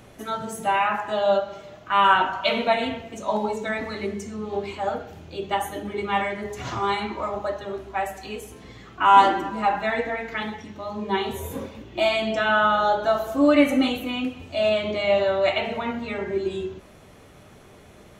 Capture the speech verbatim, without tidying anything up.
you know, the staff, the uh, everybody is always very willing to help. It doesn't really matter the time or what the request is. Uh, we have very, very kind people, nice, and uh, the food is amazing, and uh, everyone here really